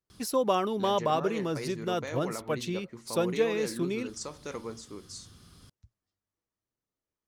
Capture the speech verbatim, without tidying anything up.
ઓગણીસો બાણુંમાં બાબરી મસ્જિદના ધ્વંસ પછી સંજયે સુનીલ